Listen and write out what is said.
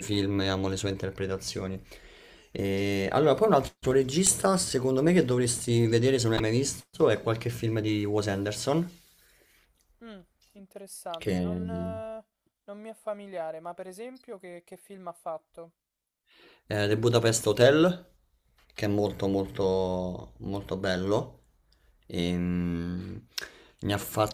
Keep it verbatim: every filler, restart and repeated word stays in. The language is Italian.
film e amo le sue interpretazioni. E, allora, poi un altro regista, secondo me, che dovresti vedere se non hai mai visto, è qualche film di Wes Anderson, Mm, interessante, che non, eh, non mi è familiare, ma per esempio che, che film ha fatto? è The Budapest Hotel, che è molto molto molto bello. E, mm, ne ha fatti